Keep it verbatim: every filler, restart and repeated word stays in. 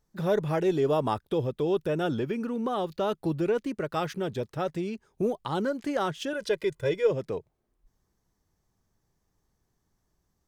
ઘર ભાડે લેવા માંગતો હતો તેના લિવિંગ રૂમમાં આવતા કુદરતી પ્રકાશના જથ્થાથી હું આનંદથી આશ્ચર્યચકિત થઈ ગયો હતો.